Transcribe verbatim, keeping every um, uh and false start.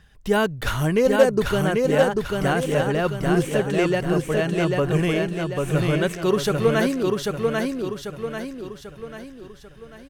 त्या घाणेरड्या दुकानातल्या त्या सगळ्या बुरसटलेल्या कपड्यांना बघणे सहनच करू शकलो नाही करू शकलो नाही करू शकलो नाही करू शकलो नाही करू शकलो नाही